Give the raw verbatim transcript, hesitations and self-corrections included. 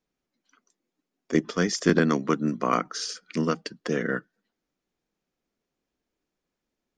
They placed it in a wooden box and left it there.